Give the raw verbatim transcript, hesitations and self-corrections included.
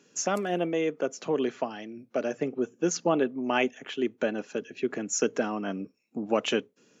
some anime, that's totally fine. But I think with this one, it might actually benefit if you can sit down and watch it